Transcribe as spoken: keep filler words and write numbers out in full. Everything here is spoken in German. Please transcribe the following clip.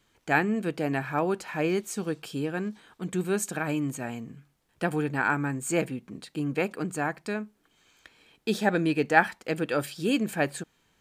Dann wird deine Haut heil zurückkehren und du wirst rein sein. Da wurde Naaman sehr wütend, ging weg und sagte, ich habe mir gedacht, er wird auf jeden Fall zu